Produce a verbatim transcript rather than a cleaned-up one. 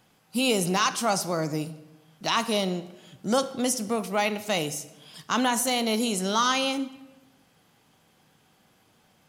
He is not trustworthy. I can look Mister Brooks right in the face. I'm not saying that he's lying,